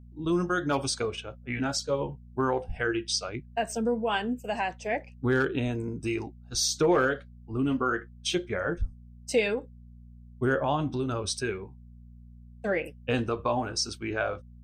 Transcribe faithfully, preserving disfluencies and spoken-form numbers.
Lunenburg, Nova Scotia, a UNESCO World Heritage Site. That's number one for the hat trick. We're in the historic Lunenburg Shipyard. Two. We're on Bluenose two. Three. And the bonus is we have